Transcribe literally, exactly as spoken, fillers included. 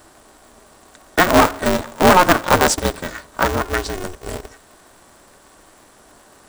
And all, and all other other speakers, I'm not mentioning them name.